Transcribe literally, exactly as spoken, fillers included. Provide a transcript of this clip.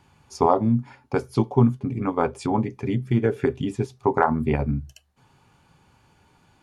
sorgen, dass Zukunft und Innovation die Triebfeder für dieses Programm werden.